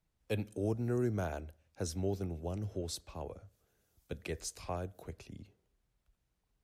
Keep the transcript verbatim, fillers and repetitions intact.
An ordinary man has more than one horsepower, but gets tired quickly.